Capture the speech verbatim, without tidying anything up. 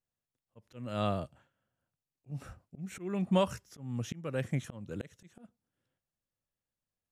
Habe dann eine Um- Umschulung gemacht zum Maschinenbautechniker und Elektriker.